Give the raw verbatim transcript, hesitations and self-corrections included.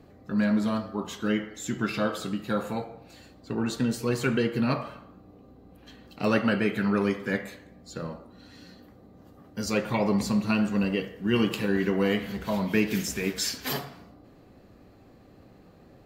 from Amazon. Works great, super sharp, so be careful. So we're just gonna slice our bacon up. I like my bacon really thick, so as I call them sometimes when I get really carried away, I call them bacon steaks.